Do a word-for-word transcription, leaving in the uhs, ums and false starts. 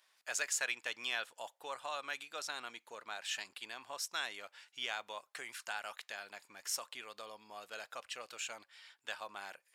Ezek szerint egy nyelv akkor hal meg igazán, amikor már senki nem használja, hiába könyvtárak telnek meg szakirodalommal vele kapcsolatosan, de ha már